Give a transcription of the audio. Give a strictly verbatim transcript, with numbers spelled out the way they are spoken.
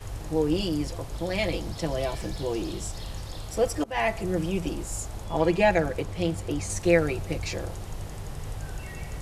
employees or planning to lay off employees. So let's go back and review these. Altogether, it paints a scary picture.